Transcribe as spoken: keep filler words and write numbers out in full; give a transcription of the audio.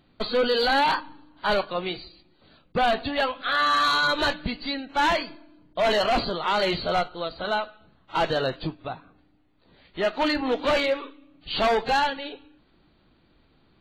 Rasulullah al-qamis, baju yang amat dicintai oleh Rasul alaihi salatu wassalam adalah jubah. Yaqul Ibnu Qayyim Syaukani